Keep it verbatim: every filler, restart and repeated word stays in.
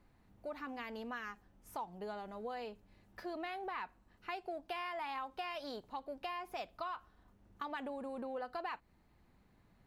กูทำงานนี้มาสองเดือนแล้วนะเว้ยคือแม่งแบบให้กูแก้แล้วแก้อีกพอกูแก้เสร็จก็เอามาดูดูดูแล้วก็แบบ